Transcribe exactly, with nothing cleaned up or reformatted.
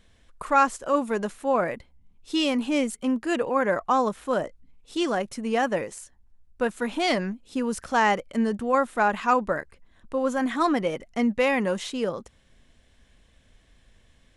crossed over the ford, he and his in good order all afoot, he like to the others. But for him he was clad in the dwarfrowed hauberk, but was unhelmeted and bare no shield.